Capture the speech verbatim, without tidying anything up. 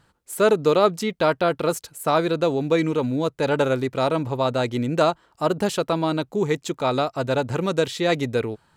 Sir Dorabji Tata trust ಸಾವಿರದ ಒಂಬೈನೂರ ಮೂವತ್ತೆರಡರಲ್ಲಿ ಪ್ರಾರಂಭವಾದಾಗಿನಿಂದ ಅರ್ಧಶತಮಾನಕ್ಕೂ ಹೆಚ್ಚು ಕಾಲ ಅದರ ಧರ್ಮದರ್ಶಿಯಾಗಿದ್ದರು.